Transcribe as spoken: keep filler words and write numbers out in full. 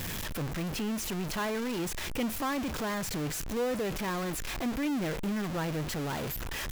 From preteens to retirees can find a class to explore their talents and bring their inner writer to life.